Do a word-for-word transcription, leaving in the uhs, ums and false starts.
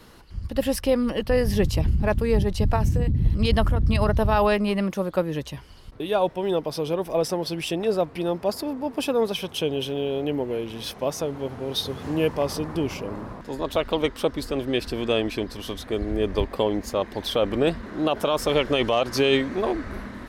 Przede wszystkim to jest życie. Ratuje życie pasy. Niejednokrotnie uratowały niejednemu człowiekowi życie. Ja upominam pasażerów, ale sam osobiście nie zapinam pasów, bo posiadam zaświadczenie, że nie, nie mogę jeździć w pasach, bo po prostu nie pasy duszą. To znaczy, jakkolwiek przepis ten w mieście wydaje mi się troszeczkę nie do końca potrzebny. Na trasach jak najbardziej, no